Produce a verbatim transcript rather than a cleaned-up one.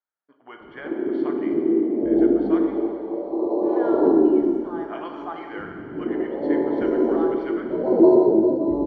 With Jen Psaki. Is it Psaki? No, the P is silent. I know there's an E there. Look, if you can say Pacific or Pacific.